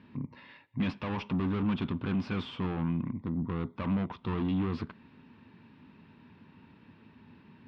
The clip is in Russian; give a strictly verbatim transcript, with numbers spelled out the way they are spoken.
вместо того, чтобы вернуть эту принцессу как бы тому, кто ее